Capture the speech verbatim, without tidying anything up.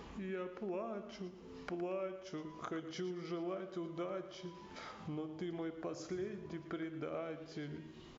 Я плачу, плачу, хочу желать удачи, но ты мой последний предатель.